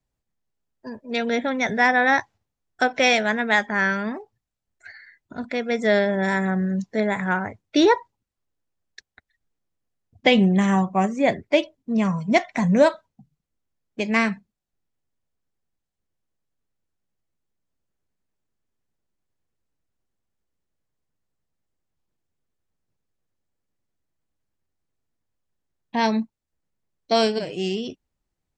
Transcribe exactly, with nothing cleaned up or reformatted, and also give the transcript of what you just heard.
Ừ, nhiều người không nhận ra đâu đó. Ok, vẫn là bà thắng. Ok, bây giờ à, tôi lại hỏi tiếp. Tỉnh nào có diện tích nhỏ nhất cả nước Việt Nam? Không, tôi gợi ý.